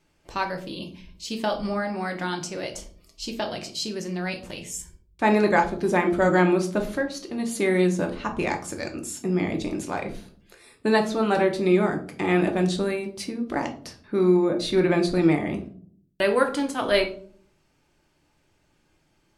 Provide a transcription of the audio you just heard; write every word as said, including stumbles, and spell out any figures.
Topography. She felt more and more drawn to it. She felt like she was in the right place. Finding the graphic design program was the first in a series of happy accidents in Mary Jane's life. The next one led her to New York and eventually to Brett, who she would eventually marry. I worked in Salt Lake